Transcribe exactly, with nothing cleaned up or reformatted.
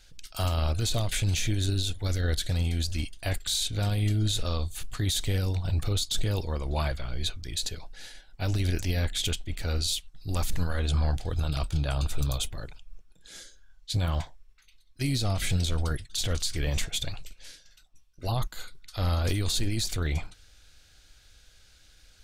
Uh, this option chooses whether it's going to use the X values of pre-scale and post-scale or the Y values of these two. I leave it at the X just because left and right is more important than up and down for the most part. So now, these options are where it starts to get interesting. Lock, uh, you'll see these three.